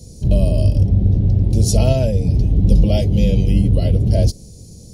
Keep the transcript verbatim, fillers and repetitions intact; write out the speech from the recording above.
uh, designed the Black Man Lead Rite of Passage.